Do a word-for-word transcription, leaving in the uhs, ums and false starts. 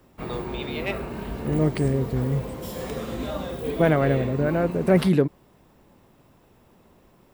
Dormí bien. Ok, ok. Bueno, bueno, bueno, tra- no, tranquilo.